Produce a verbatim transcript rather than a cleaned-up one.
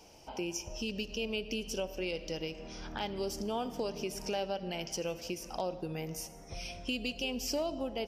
He became a teacher of rhetoric and was known for his clever nature of his arguments. He became so good at